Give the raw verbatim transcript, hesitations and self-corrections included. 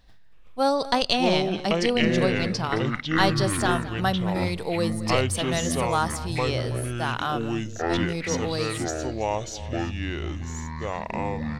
Well, I am. Well, I do I enjoy am. winter. I, do I just um winter. my mood always dips. I've noticed the last few years that um my mood will always. Just the last few years that um